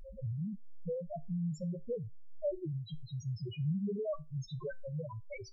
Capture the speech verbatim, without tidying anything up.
They're back in December too. Social media, Instagram, and Facebook.